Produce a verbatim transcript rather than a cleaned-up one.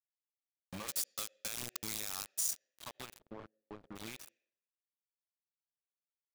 Most of Ben Guyat's public work was released